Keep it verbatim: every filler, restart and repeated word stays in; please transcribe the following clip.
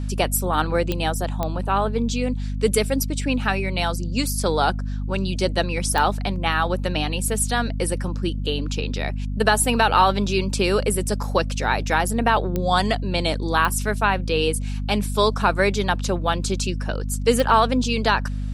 to get salon-worthy nails at home with Olive and June, the difference between how your nails used to look when you did them yourself and now with the Mani system is a complete game changer. The best thing about Olive and June too is it's a quick dry. Dries in about one minute, lasts for five days, and full coverage in up to one to two coats. Visit olive and june dot com.